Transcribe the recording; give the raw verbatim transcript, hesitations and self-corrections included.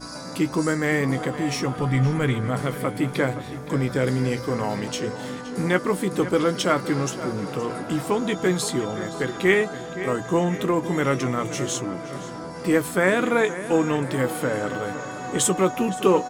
Chi come me ne capisce un po' di numeri ma fatica con i termini economici. Ne approfitto per lanciarti uno spunto. I fondi pensione, perché, pro e contro, come ragionarci su. T F R o non T F R? E soprattutto